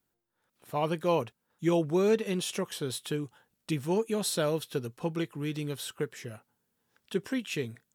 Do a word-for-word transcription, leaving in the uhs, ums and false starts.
Father God, your word instructs us to devote yourselves to the public reading of Scripture, to preaching,